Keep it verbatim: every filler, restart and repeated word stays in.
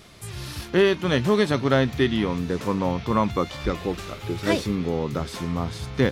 えーとね、表現者クライテリオンでこのトランプは危機が起きたという最新号を出しまして、はい、